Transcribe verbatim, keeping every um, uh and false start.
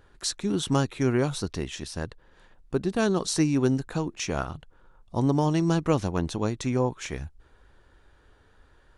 "Excuse my curiosity," she said, "but did I not see you in the coach-yard on the morning my brother went away to Yorkshire?"